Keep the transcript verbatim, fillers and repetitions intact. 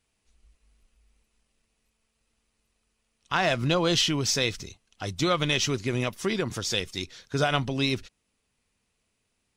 I have no issue with safety. I do have an issue with giving up freedom for safety because I don't believe